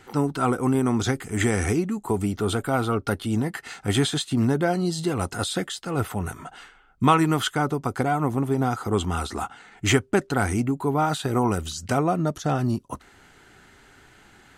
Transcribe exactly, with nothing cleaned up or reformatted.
Ale on jenom řekl, že Hejdukový to zakázal tatínek a že se s tím nedá nic dělat a sex telefonem. Malinovská to pak ráno v novinách rozmázla, že Petra Hejduková se role vzdala na přání od...